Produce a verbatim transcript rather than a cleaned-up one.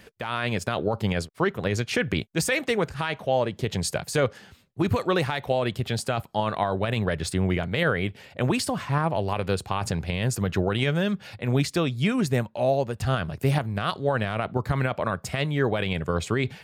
dying. It's not working as frequently as it should be. The same thing with high quality kitchen stuff. So we put really high quality kitchen stuff on our wedding registry when we got married, and we still have a lot of those pots and pans, the majority of them, and we still use them all the time. Like they have not worn out. We're coming up on our ten year wedding anniversary,